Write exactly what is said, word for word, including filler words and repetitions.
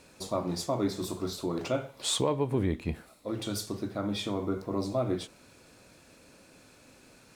Sławny, sława Jezusu Chrystu, Ojcze. Sława po wieki. Ojcze, spotykamy się, aby porozmawiać